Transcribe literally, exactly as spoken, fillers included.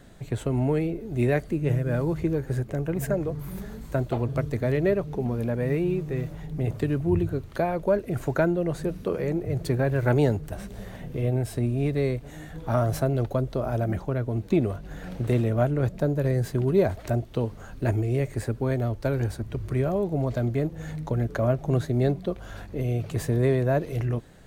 que son muy didácticas y pedagógicas que se están realizando, tanto por parte de Carabineros como de la P D I, del Ministerio Público, cada cual enfocándonos, ¿no es cierto?, en entregar herramientas, en seguir eh, avanzando en cuanto a la mejora continua, de elevar los estándares de seguridad, tanto las medidas que se pueden adoptar desde el sector privado como también con el cabal conocimiento eh, que se debe dar en lo